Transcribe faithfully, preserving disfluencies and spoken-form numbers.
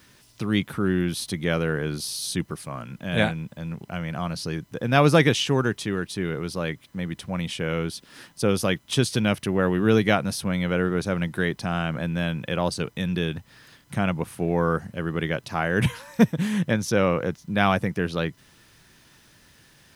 three crews together is super fun. And, yeah. and I mean, honestly, and that was like a shorter tour too. It was like maybe twenty shows. So it was like just enough to where we really got in the swing of it. Everybody was having a great time. And then it also ended kind of before everybody got tired. And so it's now I think there's like,